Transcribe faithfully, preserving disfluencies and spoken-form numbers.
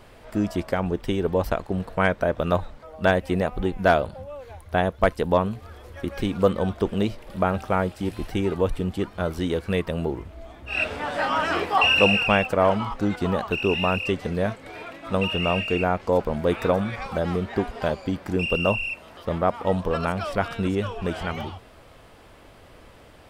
cứ chỉ cầm với thi là bao sạ cung khoai tại bản nô đây chỉ nẹp được đảo tại bạch chợ bón vị thi bên ông tục ní ban khai chia vị thi là bao chuyên chiết à gì ở này tầng mù đông khoai crom cứ chỉ nẹp từ tụ ban chơi chân nhé nông cho nông cây la co bằng bay crom đại miền tục tại pi kêu bản nô sầm ráp ông bờ nang sạc nia mấy năm đi